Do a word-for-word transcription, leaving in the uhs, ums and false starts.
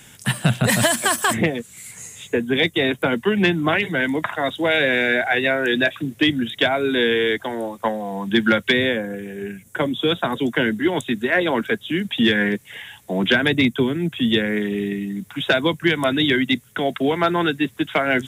Je te dirais que c'est un peu né de même. Moi et François, euh, ayant une affinité musicale euh, qu'on, qu'on développait euh, comme ça, sans aucun but, on s'est dit, hey, on le fait dessus, puis euh, on jammait des tunes, puis euh, plus ça va, plus à un moment donné, il y a eu des petits compos. Maintenant, on a décidé de faire un